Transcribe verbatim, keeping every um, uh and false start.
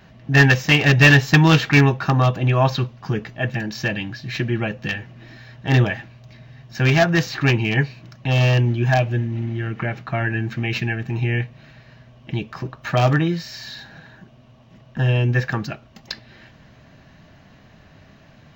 Then the same, uh, then a similar screen will come up, and you also click Advanced Settings. It should be right there. Anyway, so we have this screen here, and you have the, your graphic card information, everything here, and you click Properties, and this comes up.